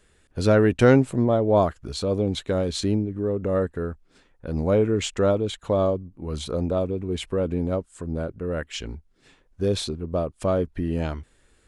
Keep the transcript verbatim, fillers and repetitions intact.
As I returned from my walk, the southern sky seemed to grow darker, and lighter stratus cloud was undoubtedly spreading up from that direction. This at about five p m